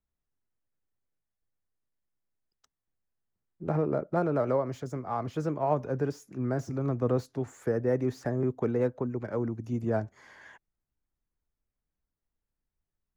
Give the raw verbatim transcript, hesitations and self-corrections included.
لا لا لا لا لا لا لا، مش لازم آه، مش لازم اقعد ادرس الماس اللي انا درسته في اعدادي والثانوي والكليه كله من اول وجديد يعني.